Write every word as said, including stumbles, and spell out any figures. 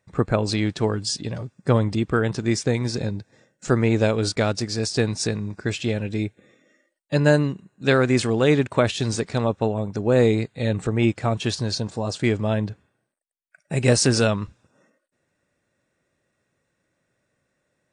propels you towards, you know, going deeper into these things. And for me, that was God's existence and Christianity. And then there are these related questions that come up along the way. And for me, consciousness and philosophy of mind, I guess, is, um,